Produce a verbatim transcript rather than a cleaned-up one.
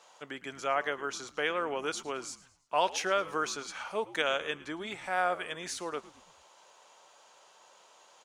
It'll be Gonzaga versus Baylor. Well, this was Ultra versus Hoka. And do we have any sort of